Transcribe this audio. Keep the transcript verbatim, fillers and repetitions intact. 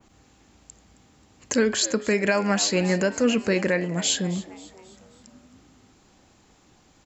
только что поиграл в машине да тоже поиграли в машину